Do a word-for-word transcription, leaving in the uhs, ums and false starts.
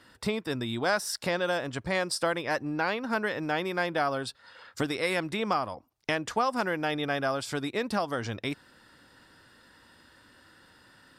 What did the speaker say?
fifteenth in the U S, Canada, and Japan, starting at nine hundred ninety-nine dollars for the A M D model and one thousand two hundred ninety-nine dollars for the Intel version.